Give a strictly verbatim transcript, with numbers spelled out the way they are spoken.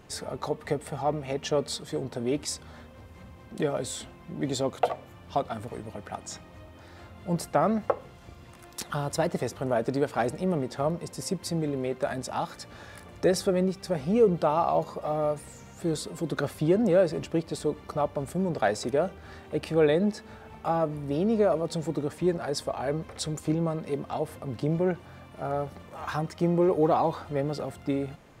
Kopfköpfe haben, Headshots für unterwegs. Ja, es, wie gesagt, hat einfach überall Platz. Und dann, äh, zweite Festbrennweite, die wir auf Reisen immer mit haben, ist die siebzehn Millimeter eins Komma acht. Das verwende ich zwar hier und da auch äh, fürs Fotografieren, ja, es entspricht so knapp am fünfunddreißiger Äquivalent, äh, weniger aber zum Fotografieren als vor allem zum Filmen eben auf am Gimbal, äh, Handgimbal oder auch, wenn man es auf die